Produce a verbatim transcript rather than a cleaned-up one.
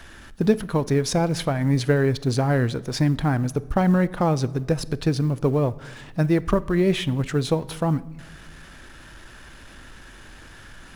The difficulty of satisfying these various desires at the same time is the primary cause of the despotism of the will, and the appropriation which results from it.